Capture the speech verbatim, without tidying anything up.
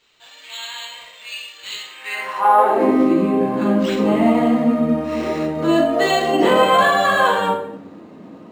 Hard for you to understand.